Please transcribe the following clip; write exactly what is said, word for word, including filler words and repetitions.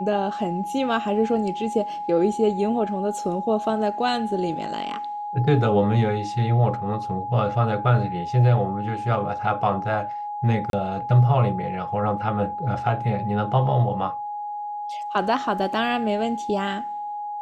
的痕迹吗？还是说你之前有一些萤火虫的存货放在罐子里面了呀？呃对的，我们有一些萤火虫的存货放在罐子里，现在我们就需要把它绑在那个灯泡里面，然后让它们呃发电。你能帮帮我吗？好的，好的，当然没问题呀。